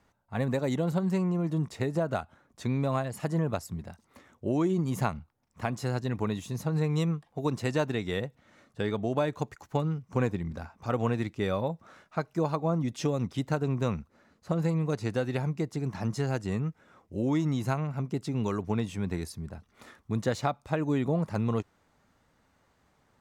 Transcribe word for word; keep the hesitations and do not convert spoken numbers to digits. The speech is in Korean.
아니면 내가 이런 선생님을 둔 제자다 증명할 사진을 받습니다. 오 인 이상 단체 사진을 보내주신 선생님 혹은 제자들에게 저희가 모바일 커피 쿠폰 보내드립니다. 바로 보내드릴게요. 학교, 학원, 유치원, 기타 등등 선생님과 제자들이 함께 찍은 단체 사진 오 인 이상 함께 찍은 걸로 보내주시면 되겠습니다. 문자 샵 팔구일공 단문